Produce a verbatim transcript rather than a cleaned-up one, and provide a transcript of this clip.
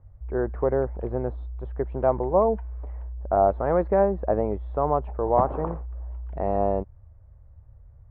Their Twitter is in the description down below. Uh, so anyways, guys, I thank you so much for watching, and